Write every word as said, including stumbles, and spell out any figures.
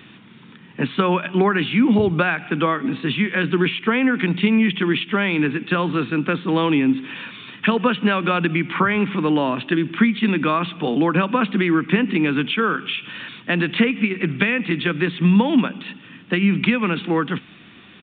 And so, Lord, as you hold back the darkness, as you, as the restrainer continues to restrain, as it tells us in Thessalonians, help us now, God, to be praying for the lost, to be preaching the gospel. Lord, help us to be repenting as a church and to take the advantage of this moment that you've given us, Lord, to